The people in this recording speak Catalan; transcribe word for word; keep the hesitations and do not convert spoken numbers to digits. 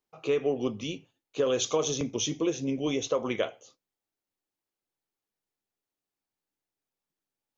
que he volgut dir que a les coses impossibles ningú hi està obligat.